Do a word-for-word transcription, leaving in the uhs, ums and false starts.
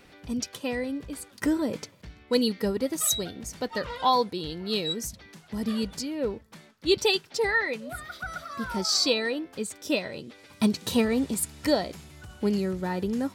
And caring is good. When you go to the swings, but they're all being used, what do you do? You take turns. Because sharing is caring, and caring is good when you're riding the